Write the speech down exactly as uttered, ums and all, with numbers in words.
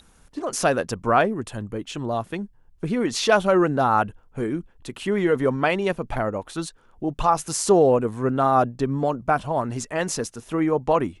"Do not say that, Debray," returned Beauchamp, laughing, "for here is Chateau Renard, who, to cure you of your mania for paradoxes, will pass the sword of Renard de Montbaton, his ancestor, through your body."